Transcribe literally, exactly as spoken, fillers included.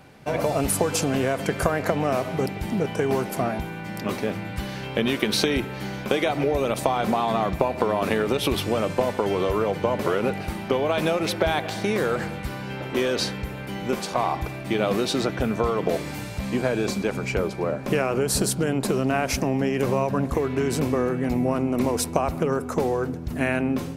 Unfortunately, you have to crank them up, but, but they work fine. Okay. And you can see they got more than a five mile an hour bumper on here. This was when a bumper was a real bumper in it. But what I noticed back here is the top. You know, this is a convertible. You've had this in different shows where? Yeah, this has been to the National Meet of Auburn Cord Duesenberg and won the most popular cord. And